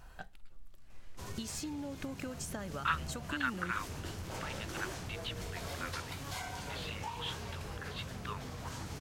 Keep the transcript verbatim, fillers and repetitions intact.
一審の東京地裁は職員の